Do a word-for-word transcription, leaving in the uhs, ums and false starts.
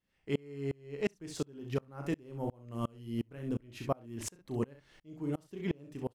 e, e spesso delle giornate demo con i brand principali del settore in cui i nostri clienti possono